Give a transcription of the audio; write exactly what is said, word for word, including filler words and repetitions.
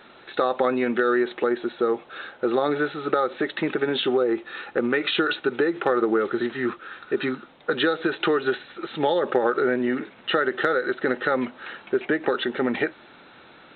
stop on you in various places. So as long as this is about a sixteenth of an inch away, and make sure it's the big part of the whale, because if you if you adjust this towards this smaller part and then you try to cut it, it's going to come, this big part's going to come and hit